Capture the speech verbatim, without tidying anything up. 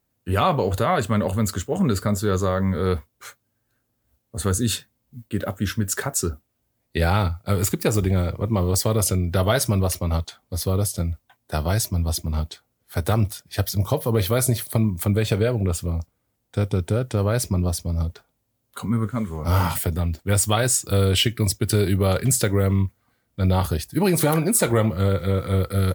Ja, aber auch da, ich meine, auch wenn es gesprochen ist, kannst du ja sagen, äh, was weiß ich, geht ab wie Schmidts Katze. Ja, aber es gibt ja so Dinge, warte mal, was war das denn? Da weiß man, was man hat. Was war das denn? Da weiß man, was man hat. Verdammt, ich hab's im Kopf, aber ich weiß nicht, von von welcher Werbung das war. Da, da, da, da weiß man, was man hat. Kommt mir bekannt vor. Ach, verdammt. Wer es weiß, äh, schickt uns bitte über Instagram eine Nachricht. Übrigens, wir haben einen Instagram-Account